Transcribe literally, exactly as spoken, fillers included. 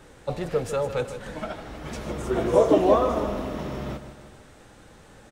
Rapide comme ça en fait. C'est le droit en moi.